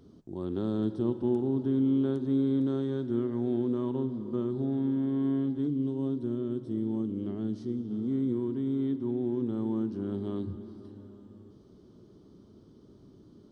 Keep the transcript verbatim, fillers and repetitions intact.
ولا تطرد الذين يدعون ربهم بالغداة والعشي يريدون وجهه